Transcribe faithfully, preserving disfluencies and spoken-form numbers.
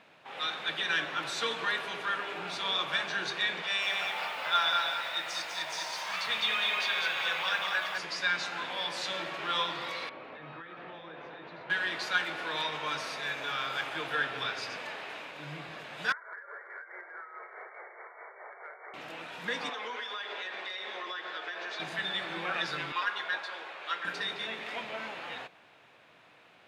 Uh, again, I'm, I'm so grateful for everyone who saw Avengers Endgame. Uh, it's, it's continuing to be a monumental success. We're all so thrilled and grateful. It's, it's just very exciting for all of us, and uh, I feel very blessed. Mm-hmm. Not really. I mean, uh, making a movie like Endgame or like Avengers Infinity War is a monumental undertaking.